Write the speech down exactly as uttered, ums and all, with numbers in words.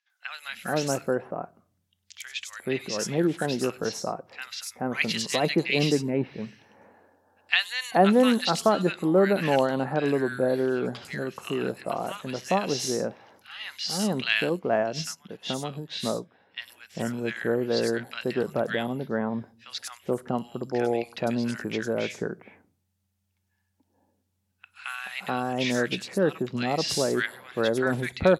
That was my first, that was my first thought. True story. True story. Maybe, Maybe some of your first thoughts. Kind of some, kind of righteous, some righteous indignation. And then, and then I thought just a little bit more, and I had a little better, little clearer thought. And the thought was this: I am so glad that someone who smokes and would throw their cigarette butt down on the ground feels comfortable coming to visit our church. I know the church is not a place for everyone who's perfect.